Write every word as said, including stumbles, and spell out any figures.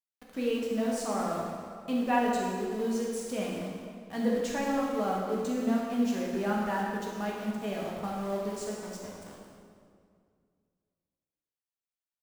create no sorrow, ingratitude would lose its sting, and the betrayal of love would do no injury beyond that which it might entail upon worldly circumstances.